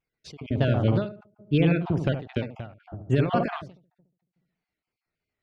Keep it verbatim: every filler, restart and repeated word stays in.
שאת העבודות, יהיה לנו קצת יותר קל. זה לא רק